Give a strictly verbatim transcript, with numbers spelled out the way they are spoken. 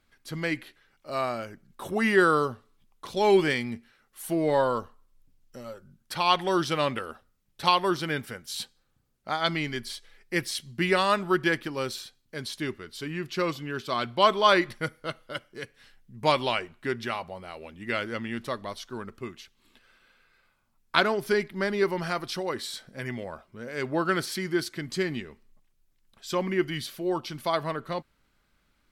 to make uh, queer clothing for uh, toddlers and under, toddlers and infants. I mean, it's it's beyond ridiculous and stupid. So you've chosen your side. Bud Light, Bud Light, good job on that one. You guys, I mean, you talk about screwing the pooch. I don't think many of them have a choice anymore. We're going to see this continue. So many of these Fortune five hundred companies